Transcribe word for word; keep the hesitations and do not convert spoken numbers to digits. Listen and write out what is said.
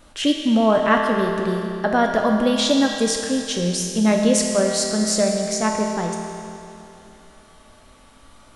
Treat more accurately about the oblation of these creatures in our discourse concerning sacrifice.